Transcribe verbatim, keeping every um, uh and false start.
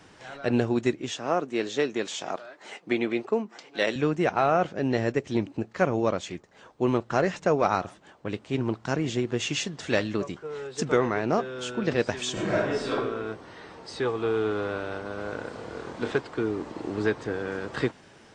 انه يدير اشعار ديال جال ديال الشعر. بيني وبينكم العلودي عارف ان هذاك اللي متنكر هو رشيد، والمنقري حتى هو عارف، ولكن المنقري جاي باش يشد في العلودي. تبعوا معنا شكون اللي غيطيح في الشبكه. sur le le fait que vous êtes très